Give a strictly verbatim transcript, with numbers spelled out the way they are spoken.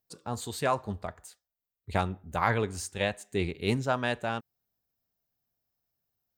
aan sociaal contact. We gaan dagelijks de strijd tegen eenzaamheid aan.